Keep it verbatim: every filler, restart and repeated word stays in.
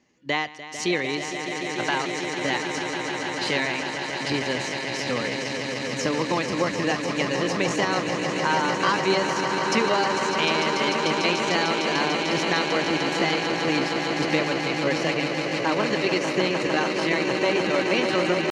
that series about that, sharing Jesus stories. So we're going to work through that together. This may sound uh, obvious to us, and it, it may sound uh, just not worth even saying, but please just bear with me for a second. Uh, one of the biggest things about sharing the faith or evangelism